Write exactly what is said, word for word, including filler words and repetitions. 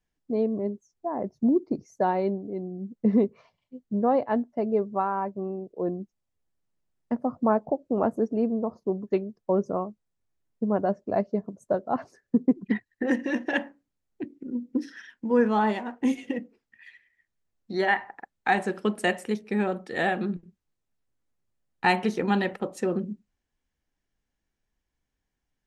nehmen ins ja, ins Mutigsein, in Neuanfänge wagen und einfach mal gucken, was das Leben noch so bringt, außer immer das gleiche Hamsterrad. Wohl wahr, ja. Ja, also grundsätzlich gehört ähm, eigentlich immer eine Portion